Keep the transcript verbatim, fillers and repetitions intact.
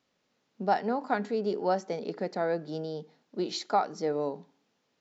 but no country did worse than Equatorial Guinea which scored zero